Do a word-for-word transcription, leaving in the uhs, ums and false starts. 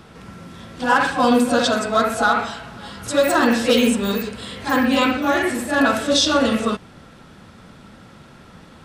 Platforms such as WhatsApp, Twitter, and Facebook can be employed to send official information